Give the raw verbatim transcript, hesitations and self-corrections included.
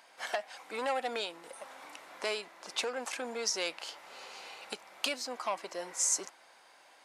You know what I mean? They, the children through music, it gives them confidence. It